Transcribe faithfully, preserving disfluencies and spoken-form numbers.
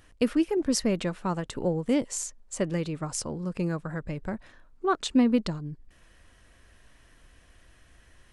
"If we can persuade your father to all this," said Lady Russell, looking over her paper, "much may be done."